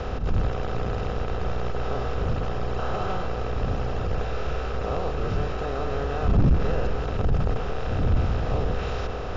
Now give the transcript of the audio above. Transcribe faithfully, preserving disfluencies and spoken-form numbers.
Oh, there's anything on there now? Good. Oh,